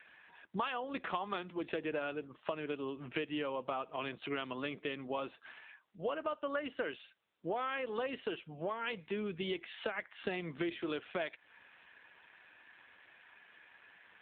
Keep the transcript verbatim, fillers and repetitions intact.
My only comment, which I did a little funny little video about on Instagram and LinkedIn, was, what about the lasers? Why lasers? Why do the exact same visual effect?